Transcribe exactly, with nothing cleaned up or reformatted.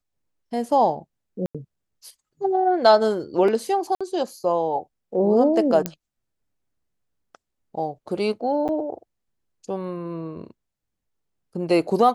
해서 네. 수영은 나는 원래 수영 선수였어. 고삼 오, 때까지. 어, 그리고 좀 근데 고등학교